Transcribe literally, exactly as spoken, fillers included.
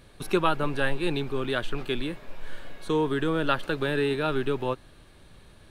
उसके बाद हम जाएंगे नीम करोली आश्रम के लिए। सो वीडियो में लास्ट तक बने रहिएगा, वीडियो बहुत